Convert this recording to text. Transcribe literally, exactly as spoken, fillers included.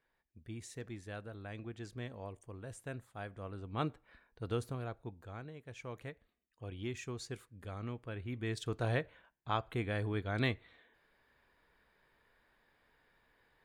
बीस से भी ज़्यादा लैंग्वेजेस में, all for less than five dollars a month. तो दोस्तों, अगर आपको गाने का शौक़ है और ये शो सिर्फ गानों पर ही बेस्ड होता है, आपके गाए हुए गाने,